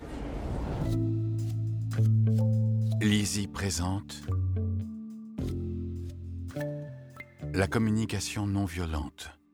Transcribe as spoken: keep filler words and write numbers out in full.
Lizzie présente la communication non violente.